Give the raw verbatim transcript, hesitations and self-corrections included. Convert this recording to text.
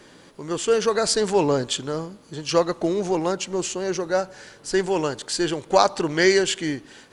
O meu sonho é jogar sem volante, não? A gente joga com um volante, meu sonho é jogar sem volante, que sejam quatro meias que